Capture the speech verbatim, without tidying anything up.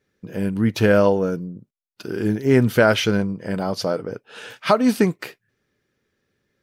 and retail and in, in fashion and, and outside of it. How do you think